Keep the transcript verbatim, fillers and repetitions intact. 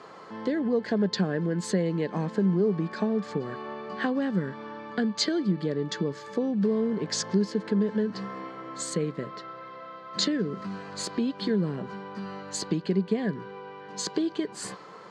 There will come a time when saying it often will be called for. However, until you get into a full-blown exclusive commitment, save it. Two, speak your love. Speak it again. Speak it